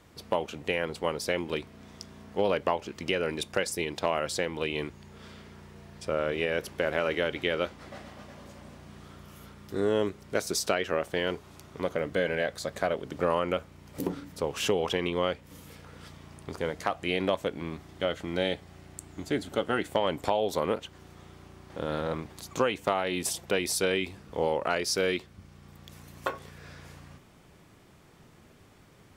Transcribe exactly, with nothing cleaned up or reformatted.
It's bolted down as one assembly, or they bolt it together and just press the entire assembly in. So yeah, that's about how they go together. Um, that's the stator I found. I'm not going to burn it out because I cut it with the grinder. It's all short anyway. I'm just going to cut the end off it and go from there. And since we've got very fine poles on it, um, it's three phase D C or A C.